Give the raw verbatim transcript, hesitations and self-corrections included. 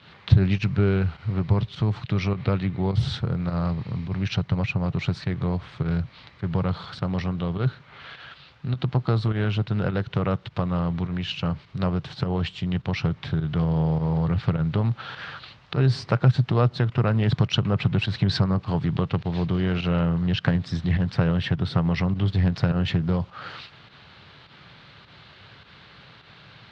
liczby wyborców, którzy oddali głos na burmistrza Tomasza Matuszewskiego w wyborach samorządowych, no to pokazuje, że ten elektorat pana burmistrza nawet w całości nie poszedł do referendum. To jest taka sytuacja, która nie jest potrzebna przede wszystkim Sanokowi, bo to powoduje, że mieszkańcy zniechęcają się do samorządu, zniechęcają się do